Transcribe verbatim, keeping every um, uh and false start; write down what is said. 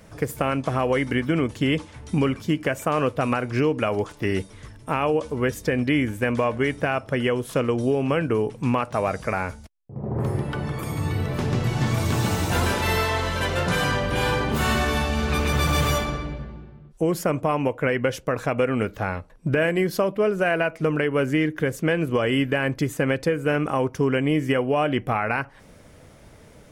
پاکستان په هوایي بریدونو کې ملکی کسانو ته مرګ ژوبله وخته او ویسټ انډیز زیمبابوې ته په یو سل و منډو ماته ورکړه. اوس هم پام وکړئ بشپړ خبرونو ته. د نیو ساوث ویلز ایالت لومړی وزیر کریس منز وایي د انټي سیمیټیزم او ټولنیز یووالي په اړه